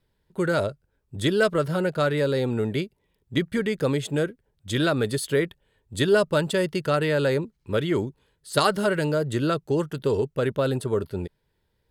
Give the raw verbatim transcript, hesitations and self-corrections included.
కూడా జిల్లా ప్రధాన కార్యాలయం నుండి డిప్యూటీ కమిషనర్, జిల్లా మెజిస్ట్రేట్, జిల్లా పంచాయతీ కార్యాలయం మరియు సాధారణంగా జిల్లా కోర్టుతో పరిపాలించబడుతుంది.